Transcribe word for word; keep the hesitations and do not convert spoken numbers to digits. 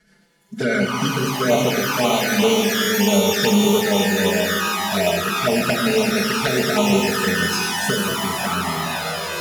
The teachers throughout the class live in the same neighborhood where uh, the Kelly family, the Kelly family is famous. So